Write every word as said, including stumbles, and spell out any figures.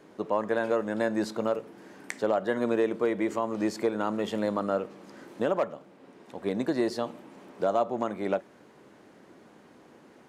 పవన్ కళ్యాణ్ గారు నిర్ణయం తీసుకున్నారు, చాలా అర్జెంట్గా మీరు వెళ్ళిపోయి బీఫామ్లు తీసుకెళ్ళి నామినేషన్లు ఏమన్నారు, నిలబడ్డాం, ఒక ఎన్నిక చేసాం. దాదాపు మనకి